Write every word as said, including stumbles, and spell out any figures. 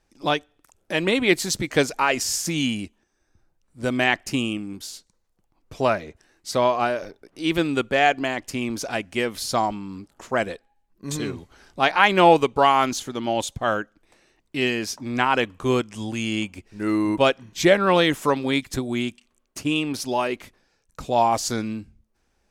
like, and maybe it's just because I see the M A C teams play. So I, even the bad M A C teams, I give some credit mm-hmm. to. Like, I know the Bronze, for the most part, is not a good league. No. But generally from week to week, teams like Clausen,